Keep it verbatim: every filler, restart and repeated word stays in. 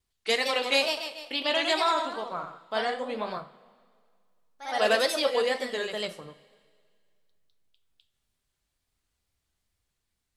¿Qué reconocer? Primero he llamado a tu papá para hablar con mi mamá. Para ver si yo podía atender el teléfono.